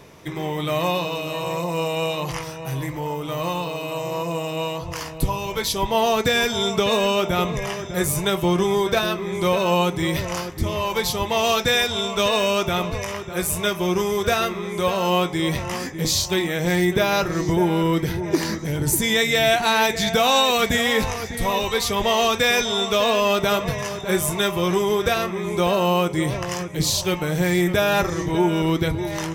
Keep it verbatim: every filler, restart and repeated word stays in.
مولا علی مولا تا به شما دل دادم اذن ورودم دادی، تا به شما دل دادم اذن ورودم دادی. عشق حیدر بود ارثیه اجدادی، تا به شما دل دادم اذن ورودم دادی. عشق به حیدر بود